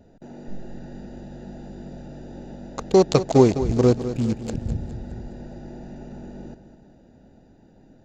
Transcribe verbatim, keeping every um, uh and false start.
Кто такой Брэд Питт?